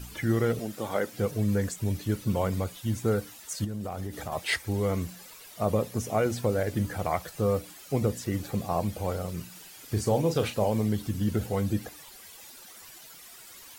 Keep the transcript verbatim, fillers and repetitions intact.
Türe unterhalb der unlängst montierten neuen Markise zieren lange Kratzspuren. Aber das alles verleiht ihm Charakter und erzählt von Abenteuern. Besonders erstaunen mich die liebevollen Details.